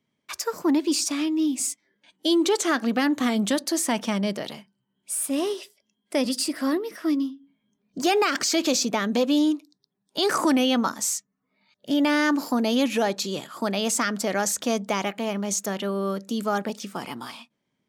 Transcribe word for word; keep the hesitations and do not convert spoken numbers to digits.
حتی خونه بیشتر نیست. اینجا تقریباً پنجاه تا سکنه داره. سیف، داری چی کار میکنی؟ یه نقشه کشیدم ببین. این خونه ماست. اینم خونه راجیه. خونه سمت راست که در قرمز داره و دیوار به دیوار ماه.